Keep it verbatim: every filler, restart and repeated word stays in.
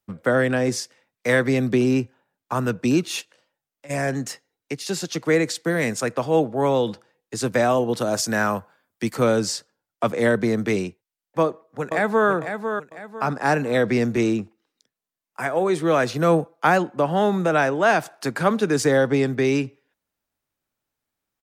a very nice Airbnb on the beach. And it's just such a great experience. Like the whole world is available to us now because of Airbnb. But whenever, whenever, whenever I'm at an Airbnb, I always realize, you know, I the home that I left to come to this Airbnb,